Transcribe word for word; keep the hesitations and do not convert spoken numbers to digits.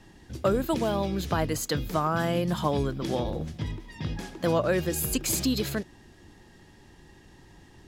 overwhelmed by this divine hole in the wall. There were over sixty different